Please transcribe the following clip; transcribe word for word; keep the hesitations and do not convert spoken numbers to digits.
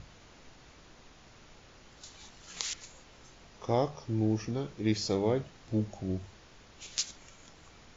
Как нужно рисовать букву?